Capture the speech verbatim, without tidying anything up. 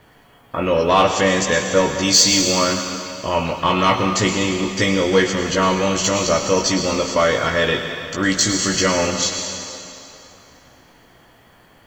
I know a lot of fans that felt D C won. Um, I'm not going to take anything away from Jon Bones Jones. I felt he won the fight. I had it three two for Jones.